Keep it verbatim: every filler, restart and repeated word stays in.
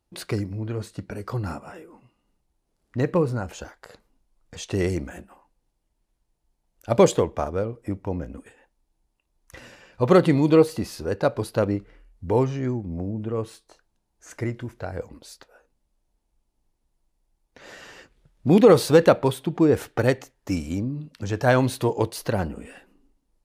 ľudskej múdrosti prekonávajú. Nepozná však ešte jej meno. Apoštol Pavel ju pomenuje. Oproti múdrosti sveta postaví Božiu múdrosť skrytú v tajomstve. Múdrosť sveta postupuje vpred tým, že tajomstvo odstraňuje.